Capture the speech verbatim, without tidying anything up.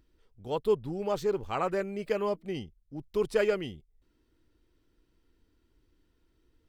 গত দু মাসের ভাড়া দেননি কেন আপনি? উত্তর চাই আমি!